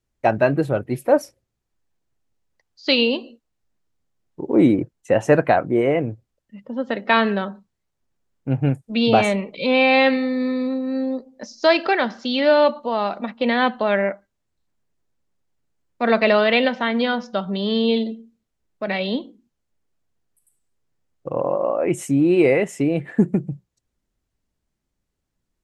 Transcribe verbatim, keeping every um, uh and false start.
¿Cantantes o artistas? Sí, Uy, se acerca, bien. te estás acercando. Ujú, vas. Bien. Em, soy conocido por, más que nada por, por lo que logré en los años dos mil, por ahí. Ay, sí, eh, sí.